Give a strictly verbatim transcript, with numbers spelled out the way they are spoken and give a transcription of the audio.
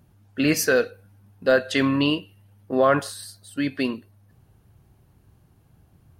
Please sir, the chimney wants sweeping.